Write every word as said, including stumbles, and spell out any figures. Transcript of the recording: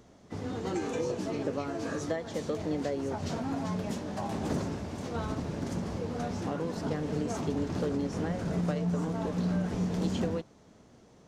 Два. Сдачи тут не дают. Русский, английский никто не знает, поэтому тут ничего не